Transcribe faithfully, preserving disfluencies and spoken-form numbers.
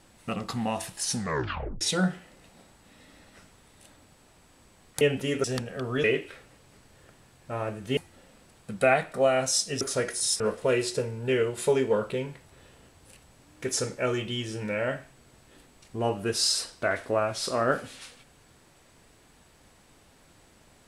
That'll come off with some eraser. D M D is in a real shape. Uh, the, the back glass is, looks like it's replaced and new, fully working. Get some L E Ds in there. Love this back glass art.